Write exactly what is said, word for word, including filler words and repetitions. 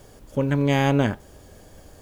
คนทำงานน่ะ